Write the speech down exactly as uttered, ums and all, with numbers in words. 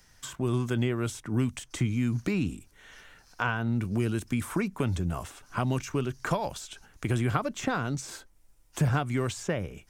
will the nearest route to you be? And will it be frequent enough? How much will it cost? Because you have a chance to have your say.